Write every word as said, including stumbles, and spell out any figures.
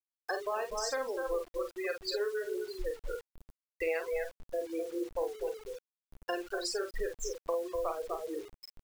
and by the sermon book was the Observer newspaper, damp and neatly folded, and Professor Pitt's own private use.